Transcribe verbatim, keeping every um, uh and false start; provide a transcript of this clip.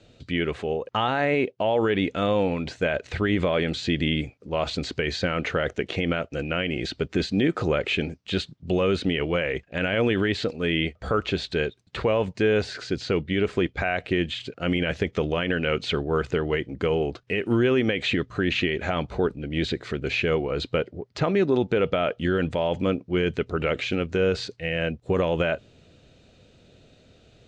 Beautiful. I already owned that three volume C D Lost in Space soundtrack that came out in the nineties, but this new collection just blows me away. And I only recently purchased it. twelve discs. It's so beautifully packaged. I mean, I think the liner notes are worth their weight in gold. It really makes you appreciate how important the music for the show was. But tell me a little bit about your involvement with the production of this and what all that